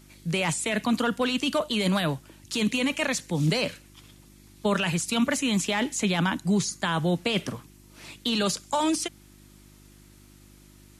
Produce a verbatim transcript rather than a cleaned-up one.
de hacer control político y, de nuevo, quien tiene que responder por la gestión presidencial se llama Gustavo Petro. Y los once